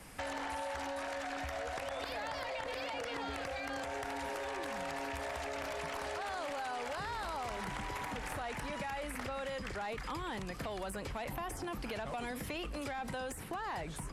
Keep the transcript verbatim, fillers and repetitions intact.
You guys voted right on. Nicole wasn't quite fast enough to get up on her feet and grab those flags.